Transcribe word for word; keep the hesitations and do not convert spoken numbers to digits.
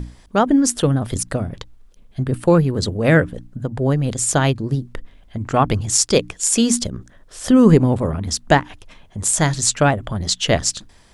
Robin was thrown off his guard, and before he was aware of it, the boy made a side leap, and dropping his stick, seized him, threw him over on his back, and sat astride upon his chest.